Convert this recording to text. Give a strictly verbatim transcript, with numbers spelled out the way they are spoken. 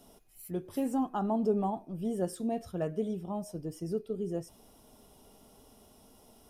Le présent amendement vise à soumettre la délivrance de ces autorisations